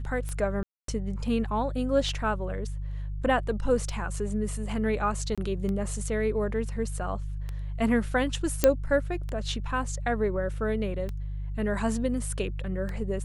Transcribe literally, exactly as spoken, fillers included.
parts government to detain all English travelers, but at the post houses Missus Henry Austen gave the necessary orders herself, and her French was so perfect that she passed everywhere for a native, and her husband escaped under this